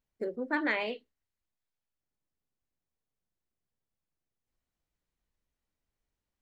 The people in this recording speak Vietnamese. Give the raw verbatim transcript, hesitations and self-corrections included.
Thử phương pháp này.